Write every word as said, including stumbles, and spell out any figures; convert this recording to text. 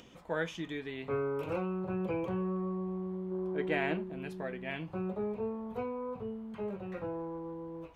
Of course, you do the again, and this part again.